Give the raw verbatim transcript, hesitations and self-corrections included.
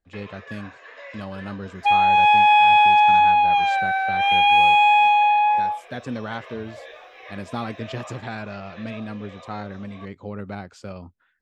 Jake, I think, you know, when a number is retired, I think athletes kind of have that respect factor of like, that's that's in the rafters. And it's not like the Jets have had uh, many numbers retired or many great quarterbacks. So